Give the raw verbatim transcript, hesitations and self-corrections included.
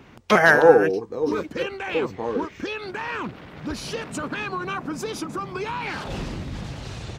Bird. Oh, that was, We're pinned down. That was harsh. We're pinned down. The ships are hammering our position from the air.